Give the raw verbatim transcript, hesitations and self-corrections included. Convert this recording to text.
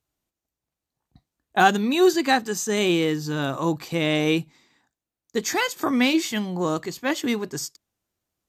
Uh, the music, I have to say, is uh, okay. The transformation look, especially with the